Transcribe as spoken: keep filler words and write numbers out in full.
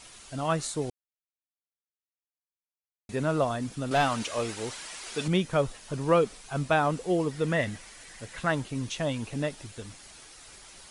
and I saw in a line from the lounge oval that Miko had roped and bound all of the men. A clanking chain connected them.